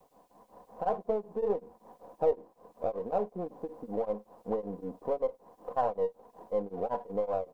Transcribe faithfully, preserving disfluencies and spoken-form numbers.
How did they do it? Hey, uh, in nineteen sixty-one, when the Plymouth colonists and the Wampanoag